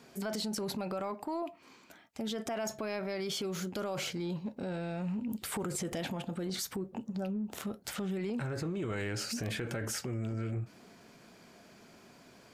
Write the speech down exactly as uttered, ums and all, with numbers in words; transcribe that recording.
z dwa tysiące ósmego roku. Także teraz pojawiali się już dorośli y, twórcy też, można powiedzieć, współtworzyli. Ale to miłe jest, w sensie tak...